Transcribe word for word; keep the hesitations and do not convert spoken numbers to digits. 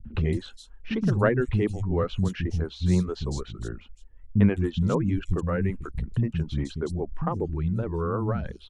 case, she can write or cable to us when she has seen the solicitors, and it is no use providing for contingencies that will probably never arise.